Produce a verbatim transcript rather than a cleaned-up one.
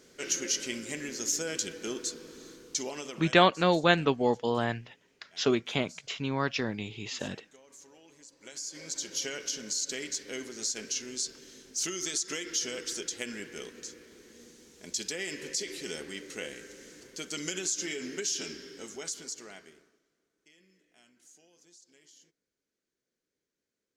which King Henry the Third had built to honor the. We don't know when the war will end, so we can't continue our journey, he said. God for all his blessings to church and state over the centuries through this great church that Henry built. And today in particular we pray that the ministry and mission of Westminster Abbey